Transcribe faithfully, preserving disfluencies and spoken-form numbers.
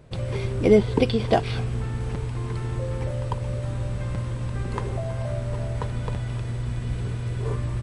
It is sticky stuff.